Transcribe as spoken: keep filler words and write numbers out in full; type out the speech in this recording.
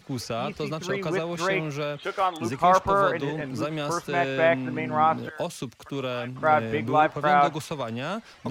Kusa, to znaczy okazało się, że z jakiegoś powodu zamiast osób, które były uprawnione do głosowania,